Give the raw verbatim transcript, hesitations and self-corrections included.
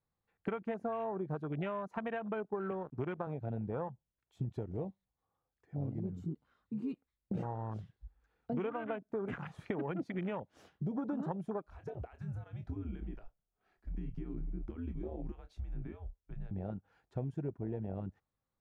그렇게 해서 우리 가족은요 삼 일에 한 벌꼴로 노래방에 가는데요. 진짜로요? 대박이네. 어, 진... 이게... 와... 노래방 갈 때 우리 가족의 원칙은요 누구든 어? 점수가 가장 낮은 사람이 돈을 냅니다. 근데 이게 은근 떨리고요 우라가 치미는데요. 왜냐하면 점수를 보려면